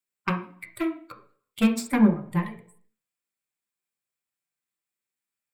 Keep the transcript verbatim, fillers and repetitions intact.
悪態と言じたのは誰ですか？